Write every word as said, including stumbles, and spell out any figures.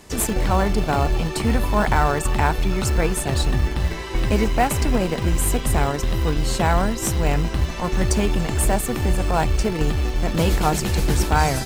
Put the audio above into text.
To see color develop in two to four hours after your spray session. It is best to wait at least six hours before you shower, swim, or partake in excessive physical activity that may cause you to perspire.